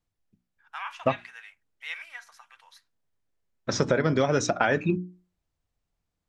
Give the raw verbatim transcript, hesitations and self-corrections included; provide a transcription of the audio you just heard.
انا ما اعرفش هو بيعمل صح. كده ليه. هي مين يا اسطى صاحبته اصلا؟ بس تقريبا دي واحده سقعت له،